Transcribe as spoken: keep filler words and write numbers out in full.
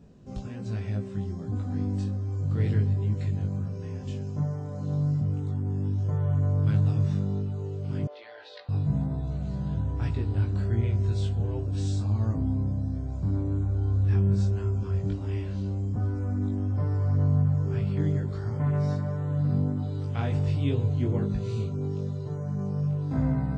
The plans I have for you are great, greater than you can ever imagine. My love, my dearest love, I did not create this world of sorrow. That was not my plan. I hear your cries. I feel your pain.